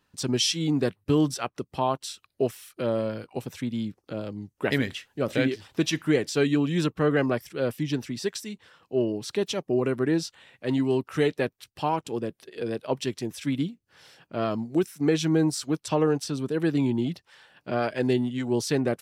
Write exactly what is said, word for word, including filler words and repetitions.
It's a machine that builds up the part off uh, off a three D um, graphic image, yeah, three D, right. that you create. So you'll use a program like uh, Fusion three sixty or SketchUp or whatever it is, and you will create that part or that uh, that object in three D um, with measurements, with tolerances, with everything you need, uh, and then you will send that